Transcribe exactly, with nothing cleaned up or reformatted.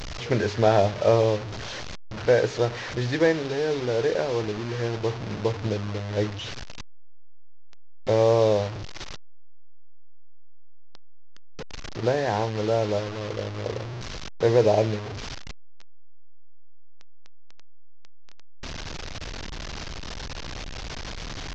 مش من اسمها اه. كفايه اسمها. مش دي باين اللي هي الرئة ولا دي اللي هي بطن بطن العجل؟ اه. لا يا عم، لا لا لا لا لا لا، ابعد عني.